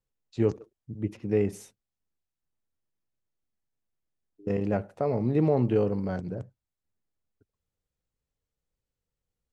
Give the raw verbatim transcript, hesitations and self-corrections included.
Yok, bitkideyiz. Leylak. Tamam, limon diyorum ben de.